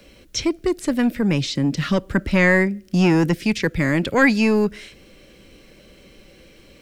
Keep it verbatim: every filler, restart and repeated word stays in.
tidbits of information to help prepare you, the future parent, or you